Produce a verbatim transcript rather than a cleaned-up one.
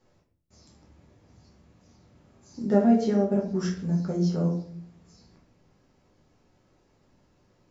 давай тело про пушкина козел